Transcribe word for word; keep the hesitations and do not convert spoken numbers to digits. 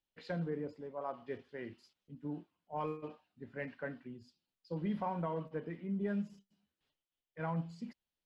various level of death rates into all different countries. So we found out that the Indians, around six